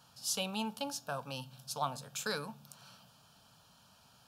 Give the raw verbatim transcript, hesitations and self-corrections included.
to say mean things about me, as long as they're true.